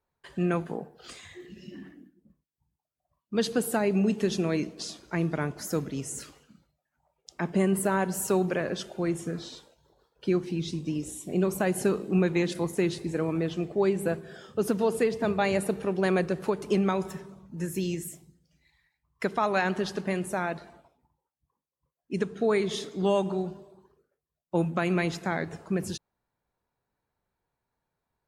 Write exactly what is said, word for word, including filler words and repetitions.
Não vou. Mas passei muitas noites em branco sobre isso, a pensar sobre as coisas que eu fiz e disse. E não sei se uma vez vocês fizeram a mesma coisa, ou se vocês também esse problema de foot and mouth disease, que fala antes de pensar e depois, logo, ou bem mais tarde, começas